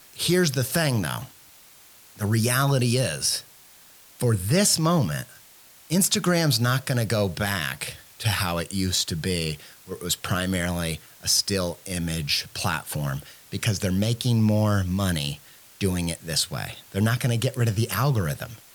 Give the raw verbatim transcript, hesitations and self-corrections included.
here's the thing, though. The reality is, for this moment, Instagram's not going to go back to how it used to be, where it was primarily a still image platform, because they're making more money doing it this way. They're not going to get rid of the algorithm.